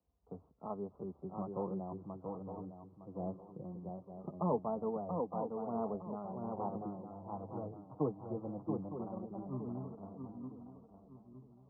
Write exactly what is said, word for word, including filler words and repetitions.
Because obviously she's much older now, much older now, possessed, and that. Oh, by the way, oh, by the way, when I was nine, when I was nine, I had a rape. I was given a demon.